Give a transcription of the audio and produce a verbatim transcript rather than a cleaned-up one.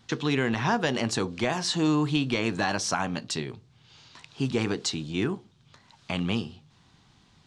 worship leader in heaven, and so guess who he gave that assignment to? He gave it to you and me.